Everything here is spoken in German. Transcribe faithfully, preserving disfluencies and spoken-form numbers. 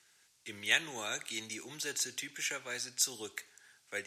Im Januar gehen die Umsätze typischerweise zurück, weil